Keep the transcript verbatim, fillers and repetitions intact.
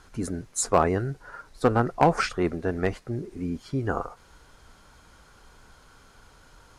diesen zweien, sondern aufstrebenden Mächten wie China.